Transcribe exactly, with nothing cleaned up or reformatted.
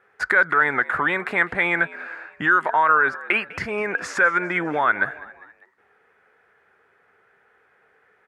Good. During the Korean campaign, year of honor is eighteen seventy-one.